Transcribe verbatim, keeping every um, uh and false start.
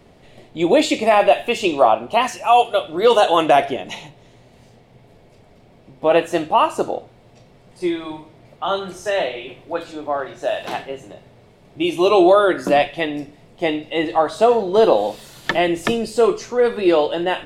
You wish you could have that fishing rod and cast it. Oh, no, reel that one back in. But it's impossible to unsay what you have already said, isn't it? These little words that can can are so little and seem so trivial in that